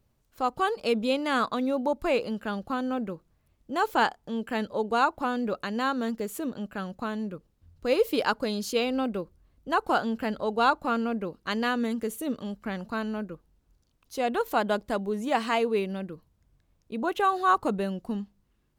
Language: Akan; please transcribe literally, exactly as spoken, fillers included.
Fa kwan ebien a ɔnye wo bɔpuee nkrankwan no do, na fa nkran oguaa kwan do anaa mankasim nkrankwan do. Puei fi akwanhyia no do, na kɔ nkran oguaa kwan no do anaa mankasim nkrankwan no do. Kyerɛ do fa Dr Busia Highway no do. Ibotwa wo ho akɔ benkum.